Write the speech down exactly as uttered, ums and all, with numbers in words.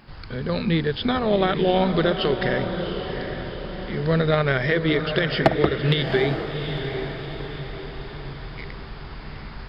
I don't need it. It's not all that long, but that's okay. You run it on a heavy extension cord if need be.